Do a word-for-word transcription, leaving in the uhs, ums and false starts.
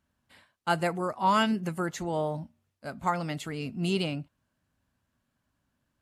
uh, that were on the virtual uh, parliamentary meeting